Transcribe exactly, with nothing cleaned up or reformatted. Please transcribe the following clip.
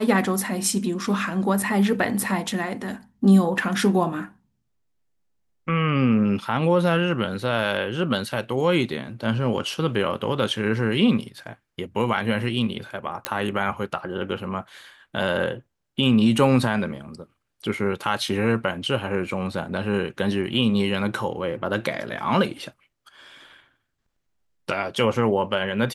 亚洲菜系，比如说韩国菜、日本菜之类的，你有尝试过吗？嗯，韩国菜、日本菜，日本菜多一点，但是我吃的比较多的其实是印尼菜，也不完全是印尼菜吧，它一般会打着这个什么，呃，印尼中餐的名字，就是它其实本质还是中餐，但是根据印尼人的口味把它改良了一下。对，就是我本人的